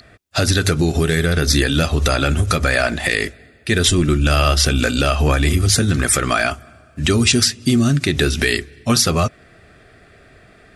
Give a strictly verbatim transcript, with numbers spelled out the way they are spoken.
हजरत अबू हुरैरा रज़ी अल्लाह ताला अन्हु का बयान है कि रसूलुल्लाह सल्लल्लाहु अलैहि वसल्लम ने फरमाया, जो शख्स ईमान के जज्बे और सवाब